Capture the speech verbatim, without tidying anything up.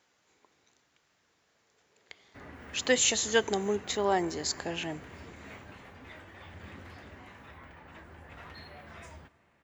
что сейчас идет на мультиландия скажи